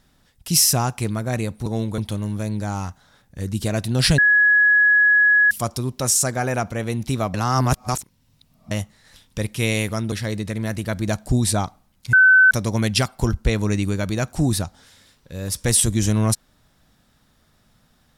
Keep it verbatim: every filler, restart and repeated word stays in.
chissà che magari appunto comunque non venga eh, dichiarato innocente. Fatto tutta sta galera preventiva eh, perché quando c'hai determinati capi d'accusa è stato come già colpevole di quei capi d'accusa, eh, spesso chiuso in una